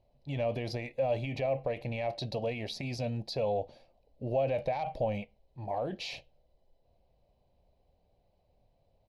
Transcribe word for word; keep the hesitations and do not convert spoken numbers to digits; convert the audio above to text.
you know, there's a, a huge outbreak and you have to delay your season till what at that point, March?